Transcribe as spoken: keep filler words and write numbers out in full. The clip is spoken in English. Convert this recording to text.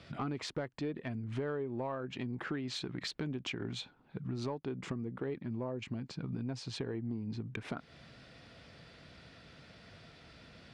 unexpected and very large increase of expenditures had resulted from the great enlargement of the necessary means of defense.